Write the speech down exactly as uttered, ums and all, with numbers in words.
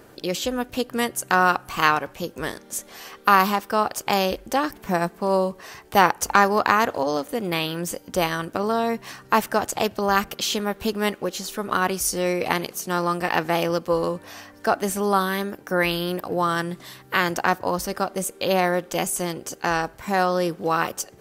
Your shimmer pigments are powder pigments. I have got a dark purple that I will add all of the names down below. I've got a black shimmer pigment which is from Artisue and it's no longer available. Got this lime green one, and I've also got this iridescent uh, pearly white